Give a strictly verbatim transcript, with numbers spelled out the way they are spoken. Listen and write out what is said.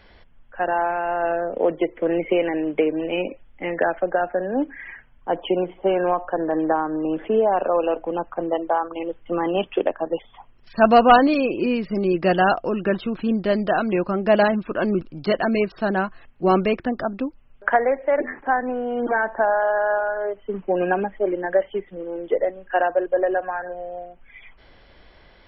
karaa hojjettoonni seenan deemnee gaafa gaafannu achiinis seenuu akka hin danda'amnee fi har'a ol arguun akka hin danda'amne nutti himanii jechuudha kaleessa. Sababaan isinii galaa ol galchuuf hin danda'amne yookaan galaa hin fudhannu jedhameef sana waan beektan qabdu? Kaleessa erga isaanii nyaata isin fuunu nama waliin agarsiisnu jedhanii karaa balbala lamaanuu